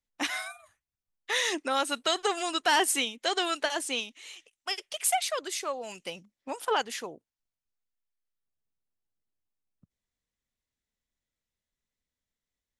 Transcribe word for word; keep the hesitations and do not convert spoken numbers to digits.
Nossa, todo mundo tá assim, todo mundo tá assim. Mas o que que você achou do show ontem? Vamos falar do show.